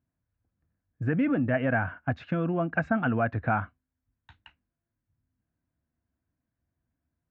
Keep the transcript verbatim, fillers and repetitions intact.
Zabibin da'ira a cikin ruwan ƙasan Alwatika.